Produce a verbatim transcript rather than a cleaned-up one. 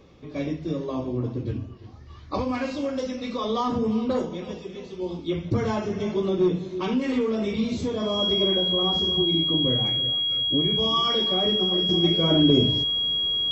കരുത്ത് അള്ളാഹു കൊടുത്തിട്ടുണ്ട്. അപ്പൊ മനസ്സുകൊണ്ട് ചിന്തിക്കും അള്ളാഹു ഉണ്ടോ എന്ന് ചിന്തിച്ചു പോകും. എപ്പോഴാ ചിന്തിക്കുന്നത്? അങ്ങനെയുള്ള നിരീശ്വരവാദികളുടെ ക്ലാസ്സിൽ പോയിരിക്കുമ്പോഴാണ്. ഒരുപാട് കാര്യം നമ്മൾ ചിന്തിക്കാറുണ്ട്.